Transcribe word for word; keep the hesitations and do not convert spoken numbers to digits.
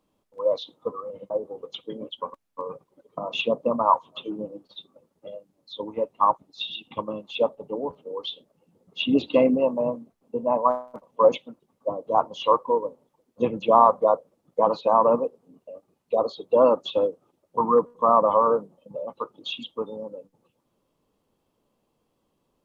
We actually put her in a naval experience for her. Uh, shut them out for two innings. And so we had confidence she'd come in and shut the door for us. And she just came in, man, didn't act like a freshman, uh, got in the circle and did a job, got got us out of it, and, and got us a dub. So we're real proud of her and, and the effort that she's put in. And